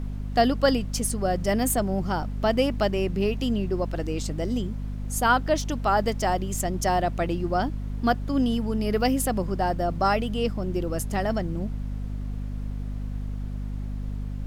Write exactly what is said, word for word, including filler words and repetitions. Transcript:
ತಲುಪಲಿಚ್ಛಿಸುವ ಜನಸಮೂಹ ಪದೇ ಪದೇ ಭೇಟಿ ನೀಡುವ ಪ್ರದೇಶದಲ್ಲಿ ಸಾಕಷ್ಟು ಪಾದಚಾರಿ ಸಂಚಾರ ಪಡೆಯುವ ಮತ್ತು ನೀವು ನಿರ್ವಹಿಸಬಹುದಾದ ಬಾಡಿಗೆ ಹೊಂದಿರುವ ಸ್ಥಳವನ್ನು